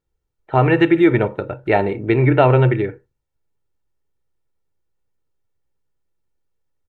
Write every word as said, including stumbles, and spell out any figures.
Tahmin edebiliyor bir noktada. Yani benim gibi davranabiliyor.